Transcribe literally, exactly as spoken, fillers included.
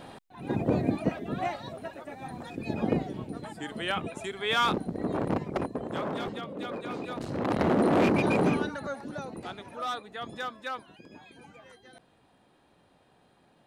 Sirvia, Sirvia. Jump, jump, jump, jump, jump, jump. Anda pulau, jump, jump, jump.